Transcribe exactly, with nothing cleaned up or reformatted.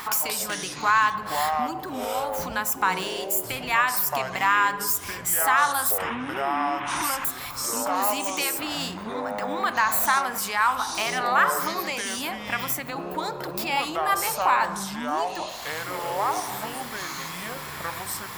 que seja o adequado, muito mofo nas paredes, telhados quebrados, salas minúsculas. Inclusive teve uma das salas de aula era lavanderia, para você ver o quanto que é inadequado. Muito